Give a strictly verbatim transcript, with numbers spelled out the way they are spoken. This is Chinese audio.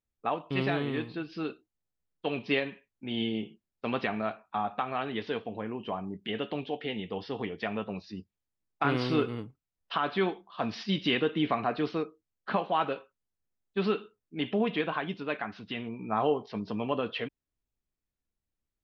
然后接下来就就是中间你怎么讲呢？啊，当然也是有峰回路转，你别的动作片你都是会有这样的东西，但是它就很细节的地方，它就是刻画的，就是你不会觉得他一直在赶时间，然后什么什么的全